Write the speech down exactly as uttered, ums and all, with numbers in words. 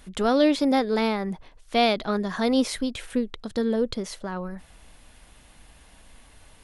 Dwellers in that land fed on the honey-sweet fruit of the lotus flower.